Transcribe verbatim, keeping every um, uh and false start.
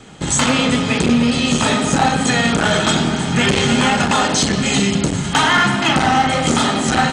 Sweet and baby, since I've been right, baby, I got what you need. I got it since I